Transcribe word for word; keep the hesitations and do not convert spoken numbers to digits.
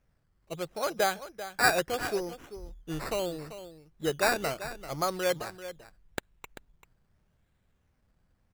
Ɔpɛpɔn da a ɛtɔ so nson yɛ Ghana amammerɛ da.